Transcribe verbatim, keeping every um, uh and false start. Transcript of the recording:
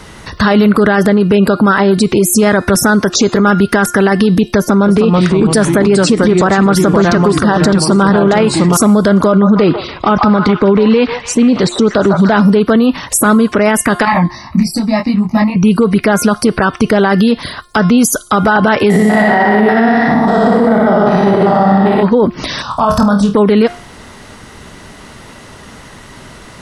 थाइल्याण्डको राजधानी बैंककमा आयोजित एसिया र प्रशान्त क्षेत्रमा विकासका लागि वित्त सम्बन्धी उच्च स्तरीय क्षेत्रीय परामर्श बैठकको उद्घाटन समारोहलाई सम्बोधन गर्नुहुँदै अर्थमन्त्री पौडेलले सीमित स्रोतहरू हुँदाहुँदै पनि सामूहिक प्रयासका कारण विश्वव्यापी रूपमा नै दिगो विकास लक्ष्य प्राप्तिका लागि अदिस अबाबा एजेन्डा हो। अर्थमन्त्री पौडेलले